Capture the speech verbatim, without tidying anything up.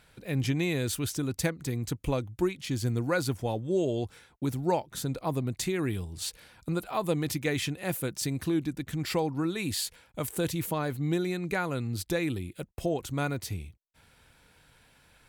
Engineers were still attempting to plug breaches in the reservoir wall with rocks and other materials, and that other mitigation efforts included the controlled release of thirty-five million gallons daily at Port Manatee.